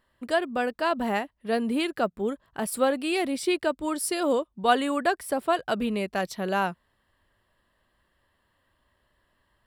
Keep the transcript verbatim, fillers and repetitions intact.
हुनकर बड़का भाई रणधीर कपूर आ स्वर्गीय ऋषि कपूर सेहो बॉलीवुडक सफल अभिनेता छलाह।